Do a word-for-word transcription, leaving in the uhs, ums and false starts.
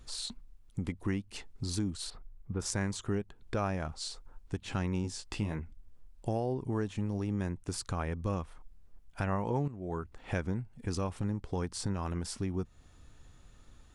the Greek Zeus, the Sanskrit Dayas, the Chinese Tian, all originally meant the sky above, and our own word heaven is often employed synonymously with